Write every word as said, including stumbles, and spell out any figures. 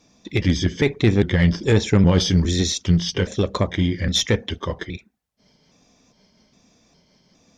It is effective against erythromycin-resistant staphylococci and streptococcus.